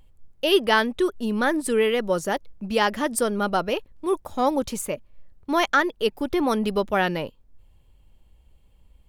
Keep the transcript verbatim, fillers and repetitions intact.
এই গানটো ইমান জোৰেৰে বজাত ব্যাঘাত জন্মা বাবে মোৰ খং উঠিছে। মই আন একোতে মন দিব পৰা নাই।